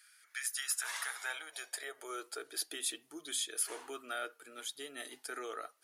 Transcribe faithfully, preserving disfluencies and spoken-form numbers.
Бездействовать, когда люди требуют обеспечить будущее, свободное от принуждения и террора.